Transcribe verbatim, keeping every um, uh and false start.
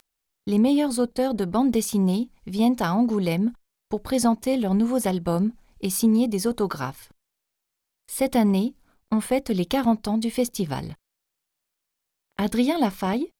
Les meilleurs auteurs de bande dessinée viennent à Angoulême pour présenter leurs nouveaux albums et signer des autographes. Cette année, on fête les quarante ans du festival. Adrien Lafaille,